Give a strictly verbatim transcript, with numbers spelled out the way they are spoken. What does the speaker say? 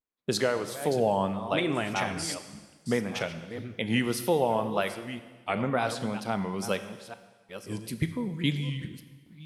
This guy was full on like mainland China, mainland China, and he was full on like. I remember asking one time, I was like, "Do people really